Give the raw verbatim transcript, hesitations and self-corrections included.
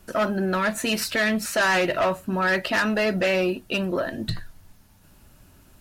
On the northeastern side of Morecambe Bay, England.